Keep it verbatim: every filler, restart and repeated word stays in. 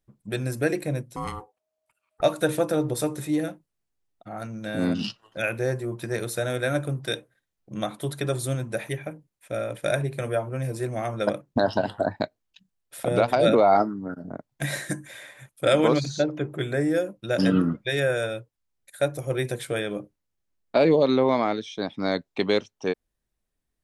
بالنسبة لي كانت أكتر فترة اتبسطت فيها عن مم. آه، إعدادي وابتدائي وثانوي، لأن أنا كنت محطوط كده في زون الدحيحة، ف... فأهلي كانوا بيعاملوني هذه المعاملة بقى. ف... ده ف... حلو يا عم. فأول ما بص. دخلت الكلية، لا مم. الكلية خدت حريتك شوية بقى. ايوه، اللي هو معلش احنا كبرت.